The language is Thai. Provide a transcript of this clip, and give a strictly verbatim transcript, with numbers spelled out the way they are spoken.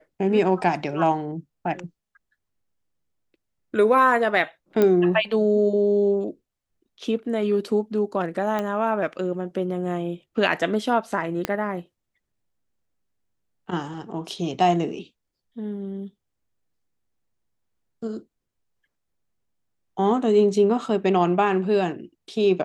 ไม่มีโอกาสเดี๋ยวลองไปหรือว่าจะแบบเอไปอดูคลิปใน YouTube ดูก่อนก็ได้นะว่าแบบเออมันเป็นยังไงเผื่ออาจจะไม่ชอบสายนี้ก็ได้อ่าโอเคได้เลยอืมเอออ๋อแต่จริงๆก็เคยไปนอนบ้านเพื่อนที่แบ